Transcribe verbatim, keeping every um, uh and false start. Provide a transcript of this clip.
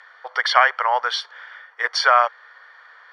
Celtics hype and all this. It's, uh,